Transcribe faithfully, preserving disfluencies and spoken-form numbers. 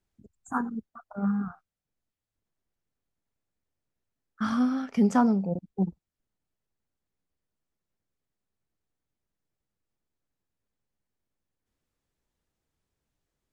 아, 아, 괜찮은 거.